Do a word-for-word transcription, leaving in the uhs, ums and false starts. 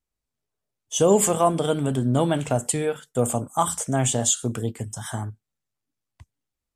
Zo veranderen we de nomenclatuur door van acht naar zes rubrieken te gaan.